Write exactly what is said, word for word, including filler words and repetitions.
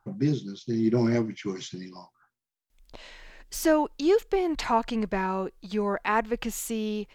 business, then you don't have a choice any longer. So you've been talking about your advocacy